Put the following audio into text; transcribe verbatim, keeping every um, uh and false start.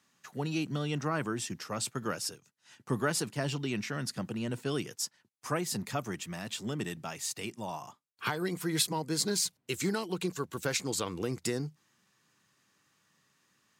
twenty-eight million drivers who trust Progressive. Progressive Casualty Insurance Company and Affiliates. Price and coverage match limited by state law. Hiring for your small business? If you're not looking for professionals on LinkedIn,